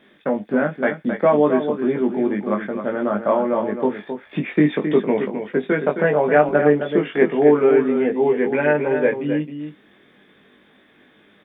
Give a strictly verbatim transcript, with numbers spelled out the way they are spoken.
si on plan, fait qu'il peut y avoir des surprises au cours des prochaines semaines encore. Là, on n'est pas fixé sur toutes nos choses. C'est sûr et certain qu'on garde la même souche rétro, là, ligne rouge et blanc, nos habits.